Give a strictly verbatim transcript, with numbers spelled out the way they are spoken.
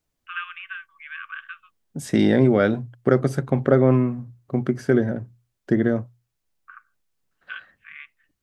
Sí, a mí igual. Pura cosas compra con, con píxeles, ah, te creo.